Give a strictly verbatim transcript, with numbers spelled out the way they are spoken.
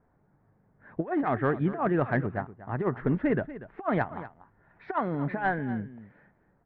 我小时候一到这个寒暑假啊，就是纯粹的放养啊，上山